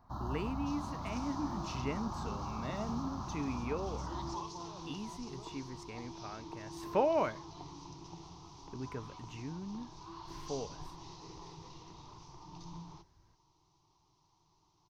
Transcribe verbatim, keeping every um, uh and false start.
Ladies and gentlemen, to your Easy Achievers Gaming Podcast for the week of June fourth.